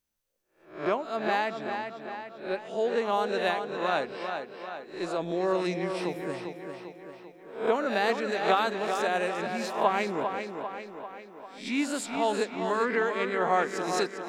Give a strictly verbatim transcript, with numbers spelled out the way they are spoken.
Don't imagine that holding on to that grudge is a morally neutral thing. Don't imagine that God looks at it and he's fine with it. Jesus calls it murder in your hearts. And he says,